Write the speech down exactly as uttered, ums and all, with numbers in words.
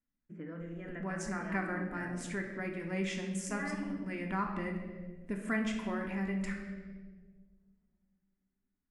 was not governed by the strict regulations subsequently adopted, the French court had entirely